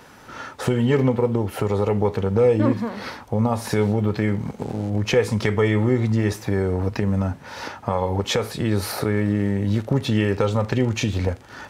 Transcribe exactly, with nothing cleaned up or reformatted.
сувенирную продукцию разработали, да, и угу. у нас будут и участники боевых действий, вот именно. Вот сейчас из Якутии едет аж на три учителя.